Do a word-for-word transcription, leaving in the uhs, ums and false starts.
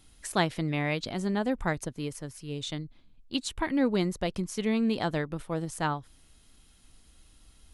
Life and marriage as in other parts of the association. Each partner wins by considering the other before the self.